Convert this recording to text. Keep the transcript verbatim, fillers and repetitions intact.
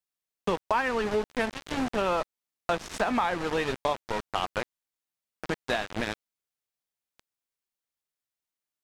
So finally, we'll transition to a semi-related Buffalo topic, which that minute.